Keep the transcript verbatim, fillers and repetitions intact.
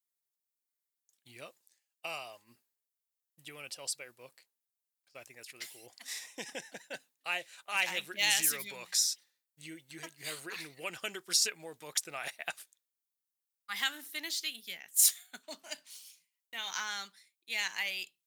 Yep. Um, do you want to tell us about your book? Because I think that's really cool. I I have I written zero you... books. You you you have written one hundred percent more books than I have. I haven't finished it yet. no, um, yeah, I